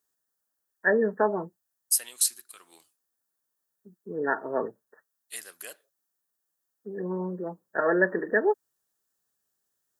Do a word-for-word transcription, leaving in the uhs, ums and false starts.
أيوه طبعًا. ثاني أكسيد الكربون. لأ غلط. إيه ده بجد؟ إمم، لأ، أقول لك الإجابة؟